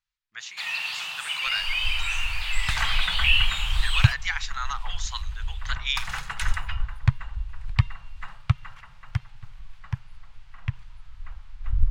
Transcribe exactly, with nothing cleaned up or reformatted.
ماشي، بُص قدامك ورقة دلوقتي، الورقة دي عشان أنا أوصل لنقطة A.